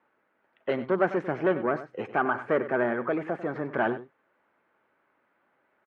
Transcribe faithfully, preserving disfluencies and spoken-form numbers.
En todas estas lenguas está más cerca de la localización central.